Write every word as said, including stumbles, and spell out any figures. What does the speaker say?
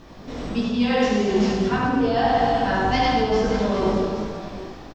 Be here to come here. Uh, thank you also for